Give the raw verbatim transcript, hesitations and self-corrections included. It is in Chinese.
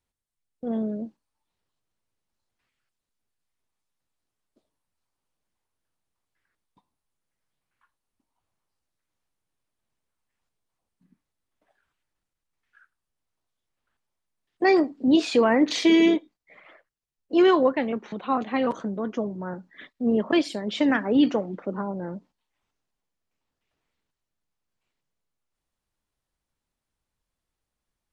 嗯那你喜欢吃？因为我感觉葡萄它有很多种嘛，你会喜欢吃哪一种葡萄呢？